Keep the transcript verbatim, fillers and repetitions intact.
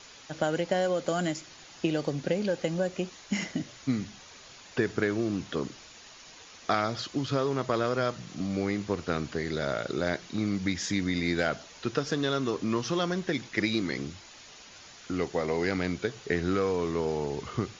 la fábrica de botones, y lo compré y lo tengo aquí. Te pregunto, has usado una palabra muy importante, la, la invisibilidad. Tú estás señalando no solamente el crimen, lo cual obviamente es lo, lo,